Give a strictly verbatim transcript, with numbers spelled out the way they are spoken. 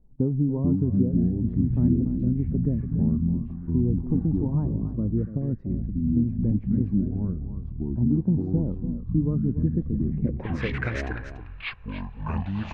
Though he was as yet in confinement only for death, he was put into irons by the authorities of the King's Bench prison, and even so, he was with difficulty kept in safe custody. And even